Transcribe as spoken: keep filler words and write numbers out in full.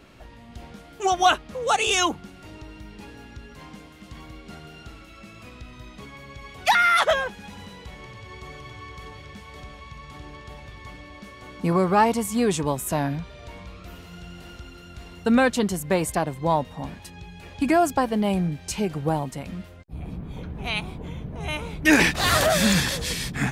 What, what, what are you? Ah! You were right as usual, sir. The merchant is based out of Wallport. He goes by the name Tig Welding.